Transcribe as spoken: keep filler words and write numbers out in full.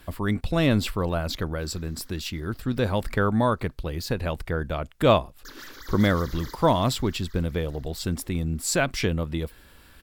offering plans for Alaska residents this year through the healthcare marketplace at healthcare dot gov. Premera Blue Cross, which has been available since the inception of the